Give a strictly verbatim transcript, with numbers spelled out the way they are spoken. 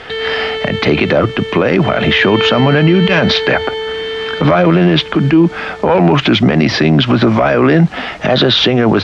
and take it out to play while he showed someone a new dance step. A violinist could do almost as many things with a violin as a singer with